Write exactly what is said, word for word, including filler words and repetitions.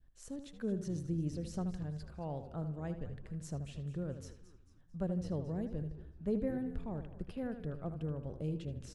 Such goods as these are sometimes called unripened consumption goods, but until ripened, they bear in part the character of durable agents.